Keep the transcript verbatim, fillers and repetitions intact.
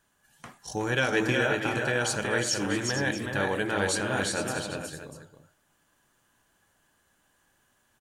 Joera beti da artea zerbait sublime eta gorena bezala esaltzeko.